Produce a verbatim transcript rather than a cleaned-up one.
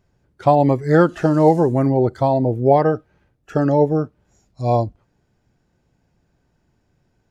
column of air turn over? When will the column of water turn over? Uh,